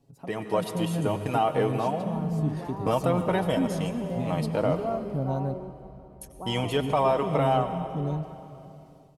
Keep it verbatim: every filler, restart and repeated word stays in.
Tem um plot twistão que não, eu não, não tava prevendo, assim, não esperava. E um dia falaram pra,